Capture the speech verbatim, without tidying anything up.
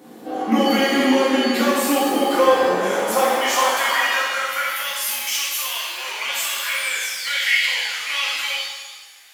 Nur wegen meinem Kassopoker zeigt mich heute wieder der Welt, was zum Schutz hat.